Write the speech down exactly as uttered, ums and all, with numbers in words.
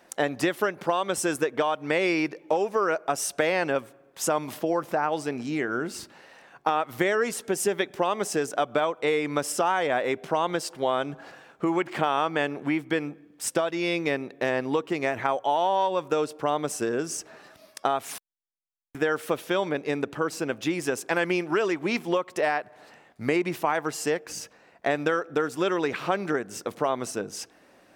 and different promises that God made over a span of some four thousand years. Uh, very specific promises about a Messiah, a promised one who would come. And we've been studying and, and looking at how all of those promises uh, find their fulfillment in the person of Jesus. And I mean, really, we've looked at maybe five or six, and there, there's literally hundreds of promises